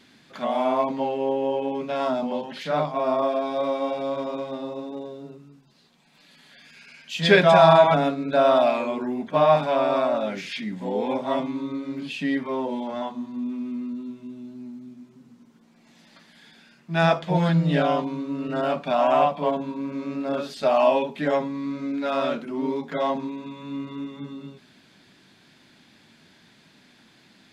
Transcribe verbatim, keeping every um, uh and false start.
Kamo na mokshaha. Chitananda rupaha shivoham shivoham. Na punyam na papam na saukyam na dukam.